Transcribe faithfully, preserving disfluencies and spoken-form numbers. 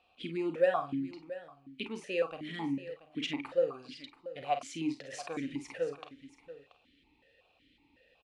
He wheeled round. It was the open hand, which had closed and had seized the skirt of his coat.